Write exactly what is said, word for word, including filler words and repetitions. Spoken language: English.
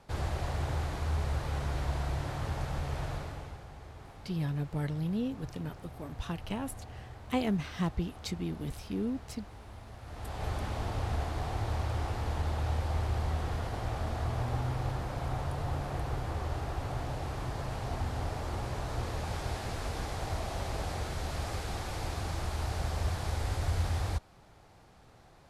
Deanna Bartolini with the Not Lukewarm Podcast. I am happy to be with you today.